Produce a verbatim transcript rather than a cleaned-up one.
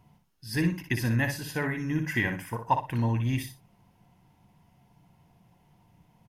Zinc is a necessary nutrient for optimal yeast.